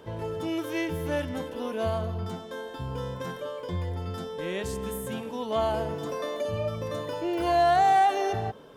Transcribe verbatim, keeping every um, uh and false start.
Viver no plural, este singular